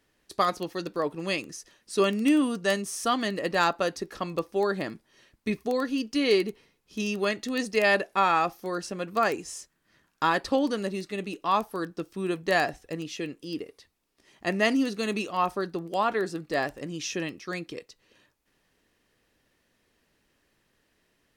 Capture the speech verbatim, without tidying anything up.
responsible for the broken wings. So Anu then summoned Adapa to come before him. Before he did, he went to his dad, Ah, for some advice. Ah told him that he was going to be offered the food of death and he shouldn't eat it. And then he was going to be offered the waters of death and he shouldn't drink it.